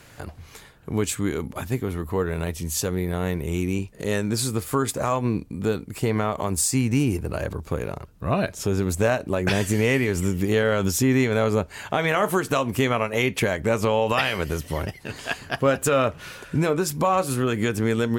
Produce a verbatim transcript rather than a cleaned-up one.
which we I think it was recorded in nineteen seventy-nine, eighty. And this was the first album that came out on C D that I ever played on. Right. So it was that, like nineteen eighty, it was the, the era of the C D. When that was, a, I mean, our first album came out on eight track. That's how old I am at this point. But, uh, no, this Boz was really good to me.